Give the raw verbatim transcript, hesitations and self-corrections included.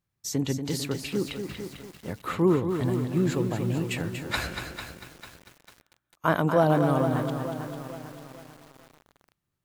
into disrepute. They're cruel and unusual by nature. I- I'm glad I'm not on that.